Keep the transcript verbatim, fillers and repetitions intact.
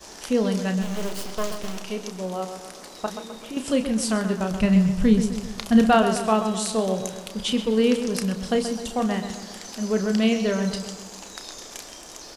feeling that neither of us both been capable of, but he was chiefly concerned about getting the priest and about his father's soul, which he believed was in a place of torment and would remain there until